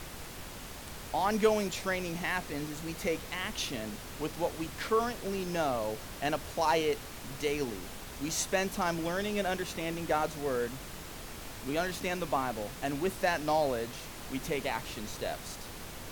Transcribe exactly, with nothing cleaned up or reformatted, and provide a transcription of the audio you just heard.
Ongoing training happens as we take action with what we currently know and apply it daily. We spend time learning and understanding God's word. We understand the Bible, and with that knowledge, we take action steps.